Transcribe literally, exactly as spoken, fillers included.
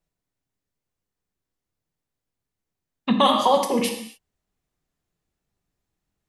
好土著。